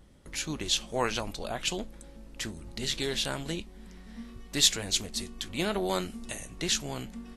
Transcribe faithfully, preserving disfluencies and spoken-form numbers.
through this horizontal axle to this gear assembly. This transmits it to the other one, and this one